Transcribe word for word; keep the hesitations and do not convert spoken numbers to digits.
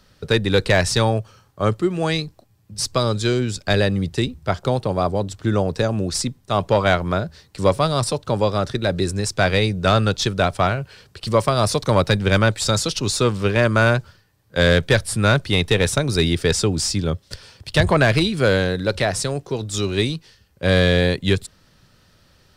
peut-être des locations un peu moins dispendieuse à la nuitée. Par contre, on va avoir du plus long terme aussi temporairement, qui va faire en sorte qu'on va rentrer de la business pareil dans notre chiffre d'affaires, puis qui va faire en sorte qu'on va être vraiment puissant. Ça, je trouve ça vraiment euh, pertinent puis intéressant que vous ayez fait ça aussi, là. Puis quand on arrive, euh, location courte durée, euh, il y a